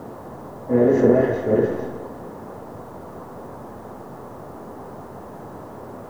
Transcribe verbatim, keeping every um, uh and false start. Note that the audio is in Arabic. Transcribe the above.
أنا لسه باحث وعرفت.